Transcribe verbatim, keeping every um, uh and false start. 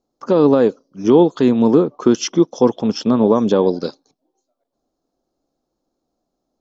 ылайык жол кыймылы көчкү коркунучунан улам жабылды.